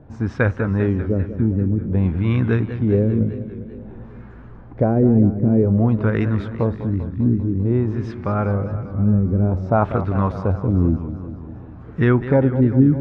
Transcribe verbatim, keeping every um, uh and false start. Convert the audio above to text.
Esses sertanejos assim é muito bem-vinda e que ela caia e caia muito aí nos próximos dias e meses para alegrar a safra do nosso sertanejo. Eu quero dizer